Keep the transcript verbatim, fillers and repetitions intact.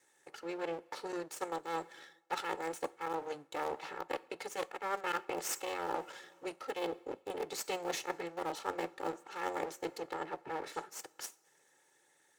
So we would include some of the, the highlands that probably don't have it, because at, at our mapping scale, we couldn't, you know, distinguish every little hummock of highlands that did not have paraplastics.